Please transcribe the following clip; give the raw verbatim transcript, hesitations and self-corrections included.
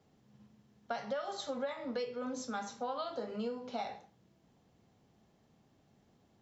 But those who rent bedrooms must follow the new cap.